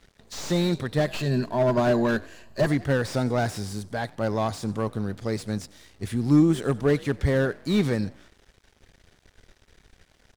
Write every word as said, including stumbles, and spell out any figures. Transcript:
Same protection in all of eyewear. Every pair of sunglasses is backed by lost and broken replacements. If you lose or break your pair, even